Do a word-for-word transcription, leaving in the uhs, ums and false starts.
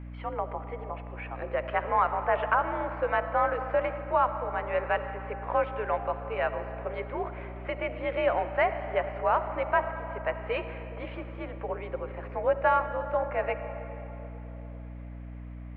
de l'emporter dimanche prochain. Eh bien, clairement, avantage Hamon ce matin. Le seul espoir pour Manuel Valls et ses proches de l'emporter avant ce premier tour, c'était de virer en tête hier soir. Ce n'est pas ce qui s'est passé. Difficile pour lui de refaire son retard, d'autant qu'avec